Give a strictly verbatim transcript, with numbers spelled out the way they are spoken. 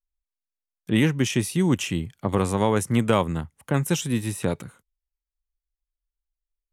Лежбище Сиучи образовалось недавно, в конце шестидесятых.